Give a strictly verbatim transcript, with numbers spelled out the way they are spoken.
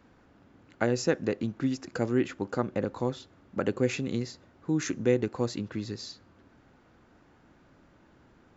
I accept that increased coverage will come at A cost but the question is who should bear the cost increases